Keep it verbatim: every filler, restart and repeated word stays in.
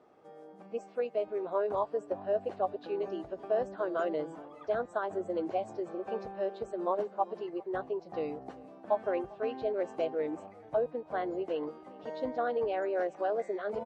This three-bedroom home offers the perfect opportunity for first homeowners, downsizers and investors looking to purchase a modern property with nothing to do. Offering three generous bedrooms, open-plan living, kitchen dining area as well as an under